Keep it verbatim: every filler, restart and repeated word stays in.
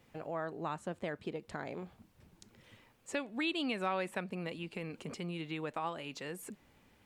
or loss of therapeutic time. So reading is always something that you can continue to do with all ages.